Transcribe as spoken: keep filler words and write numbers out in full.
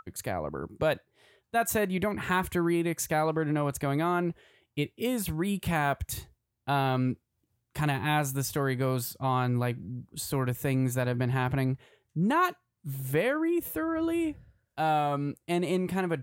Excalibur. But that said, you don't have to read Excalibur to know what's going on. It is recapped um, kind of as the story goes on, like sort of things that have been happening. Not very thoroughly, um, and in kind of a